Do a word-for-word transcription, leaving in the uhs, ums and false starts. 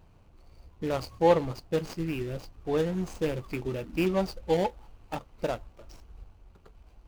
Las formas percibidas pueden ser figurativas o abstractas.